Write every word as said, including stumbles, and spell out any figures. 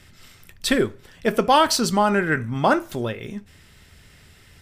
Two, if the box is monitored monthly,